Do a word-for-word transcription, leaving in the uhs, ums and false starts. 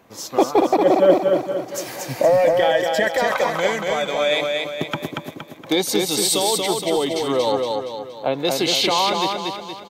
It's not. All right, guys, check out the moon, by the way. This is a Soldier Boy drill, and this is Sean.